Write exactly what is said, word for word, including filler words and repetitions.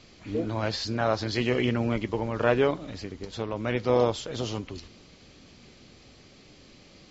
No es nada sencillo, y en un equipo como el Rayo, es decir, que esos los méritos, esos son tuyos.